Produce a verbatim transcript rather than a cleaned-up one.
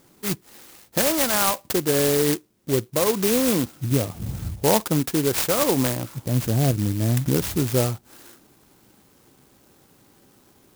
Hanging out today with Bo Dean. Yeah. Welcome to the show, man. Thanks for having me, man. This is, uh,